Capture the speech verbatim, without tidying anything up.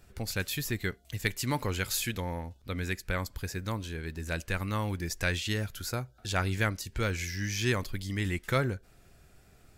réponse là-dessus, c'est que effectivement quand j'ai reçu dans, dans mes expériences précédentes, j'avais des alternants ou des stagiaires, tout ça, j'arrivais un petit peu à juger entre guillemets l'école